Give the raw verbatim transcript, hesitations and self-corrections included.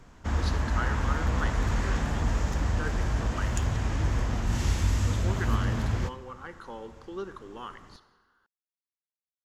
Also, tire fire, my judging from my engine, was organized along what I called political lines.